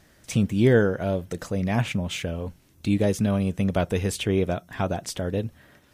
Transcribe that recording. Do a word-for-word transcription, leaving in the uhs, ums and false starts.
fifteenth year of the Clay National Show. Do you guys know anything about the history about how that started?